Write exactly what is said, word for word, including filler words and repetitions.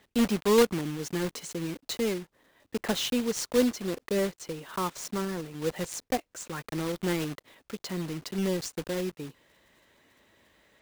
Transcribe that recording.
Edie Boardman was noticing it too, because she was squinting at Gertie, half smiling, with her specs like an old maid, pretending to nurse the baby.